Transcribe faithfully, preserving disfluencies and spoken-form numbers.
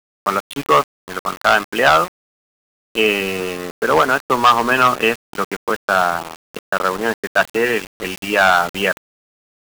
con los chicos, con cada empleado. Eh, pero bueno, esto más o menos es lo que fue esta, esta reunión, este taller el, el día viernes.